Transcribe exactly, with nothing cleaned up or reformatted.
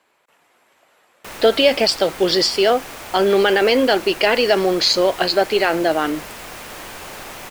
Tot i aquesta oposició, el nomenament del vicari de Montsó es va tirar endavant.